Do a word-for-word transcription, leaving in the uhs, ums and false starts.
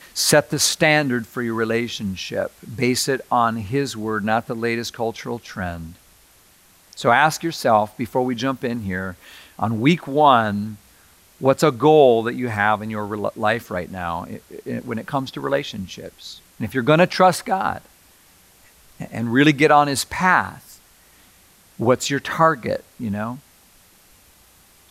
Set the standard for your relationship. Base it on His Word, not the latest cultural trend. So ask yourself, before we jump in here, on week one, what's a goal that you have in your life right now when it comes to relationships? And if you're going to trust God and really get on His path, what's your target, you know?